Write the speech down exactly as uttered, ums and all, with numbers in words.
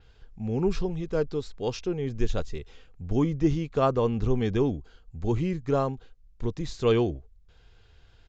মনুসংহিতায় তো স্পষ্ট নির্দেশ আছে, বৈদেহিকাদন্ধ্রমেদৌ বহির্গ্রাম প্রতিশ্রয়ৌ।